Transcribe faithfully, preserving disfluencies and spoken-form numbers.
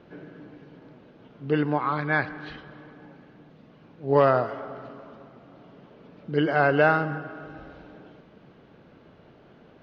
بالمعاناة وبالآلام